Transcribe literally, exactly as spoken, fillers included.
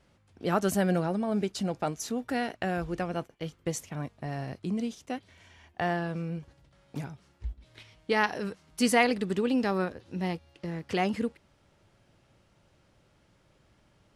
Ja, daar zijn we nog allemaal een beetje op aan het zoeken, uh, hoe dat we dat echt best gaan uh, inrichten. Um, ja. ja, het is eigenlijk de bedoeling dat we met uh, kleingroep